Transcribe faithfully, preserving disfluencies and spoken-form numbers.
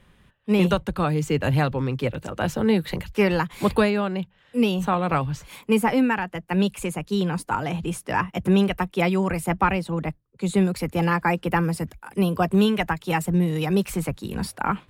Niin. niin totta kai siitä helpommin kirjoiteltaisiin. Se on niin yksinkertaisesti. Kyllä. Mutta kun ei ole, niin, niin saa olla rauhassa. Niin sä ymmärrät, että miksi se kiinnostaa lehdistöä. Että minkä takia juuri se parisuhdekysymykset ja nämä kaikki tämmöiset, niin kuin, että minkä takia se myy ja miksi se kiinnostaa.